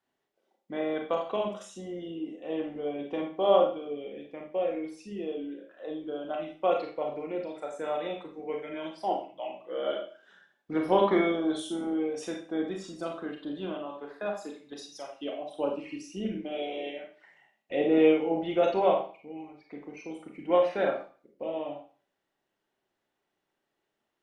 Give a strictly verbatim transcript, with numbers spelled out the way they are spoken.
Mais par contre, si elle euh, t'aime pas, de, elle t'aime pas elle aussi, elle, elle euh, n'arrive pas à te pardonner, donc ça sert à rien que vous reveniez ensemble. Donc, euh, je vois que ce, cette décision que je te dis maintenant de faire, c'est une décision qui est en soi difficile, mais elle est obligatoire, tu vois. C'est quelque chose que tu dois faire. C'est pas,